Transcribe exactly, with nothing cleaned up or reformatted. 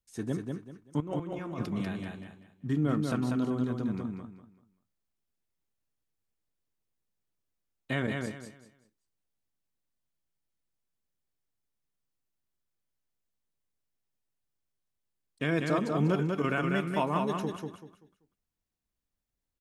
istedim. Onu oynayamadım yani. Bilmiyorum, sen onları oynadın mı? Evet. Evet abi, onları öğrenmek falan da çok çok